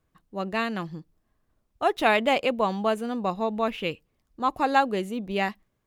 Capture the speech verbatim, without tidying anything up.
wɔ Ghana ho. Otwar dɛ ebɔ mbɔdzen bɔ hɔ bɔhwɛ ma kɔla guadzibea